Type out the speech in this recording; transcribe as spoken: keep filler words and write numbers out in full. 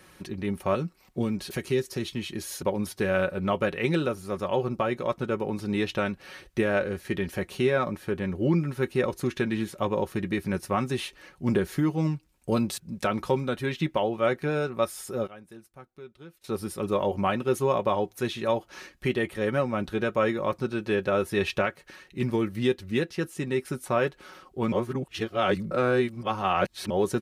in dem Fall. Und verkehrstechnisch ist bei uns der Norbert Engel, das ist also auch ein Beigeordneter bei uns in Nierstein, der für den Verkehr und für den ruhenden Verkehr auch zuständig ist, aber auch für die B vierhundertzwanzig und der Führung. Und dann kommen natürlich die Bauwerke, was Rhein-Selz-Park betrifft. Das ist also auch mein Ressort, aber hauptsächlich auch Peter Krämer und mein dritter Beigeordneter, der da sehr stark involviert wird jetzt die nächste Zeit. Und